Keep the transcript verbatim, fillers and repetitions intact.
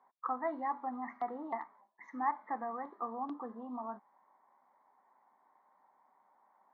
Коли яблуня старіє, смерть садовить у лунку їй молодих.